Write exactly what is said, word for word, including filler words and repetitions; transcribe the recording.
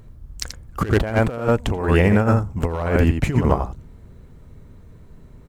Cryptantha toriana variety Puma.